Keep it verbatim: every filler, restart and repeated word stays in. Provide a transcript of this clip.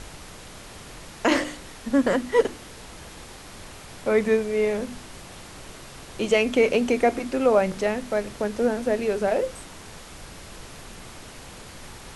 Ay, Dios mío. ¿Y ya en qué, en qué capítulo van ya? ¿Cuál- ¿Cuántos han salido, sabes?